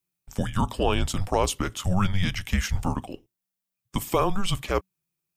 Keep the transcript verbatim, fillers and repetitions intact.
for your clients and prospects who are in the education vertical. The founders of Cap